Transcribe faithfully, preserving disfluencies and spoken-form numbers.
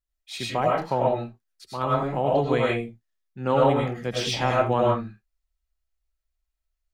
She biked home, smiling all the way, knowing that she had won.